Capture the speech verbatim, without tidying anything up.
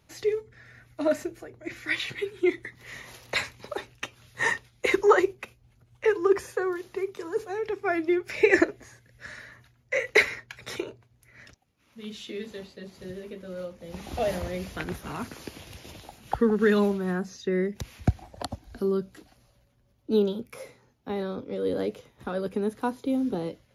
costume uh, since like my freshman year. And, like, it like, it looks so ridiculous. I have to find new pants. It, I can't. These shoes are so silly. Look at the little thing. Oh, yeah, I'm wearing fun socks. Grill Master. I look unique. I don't really like how I look in this costume, but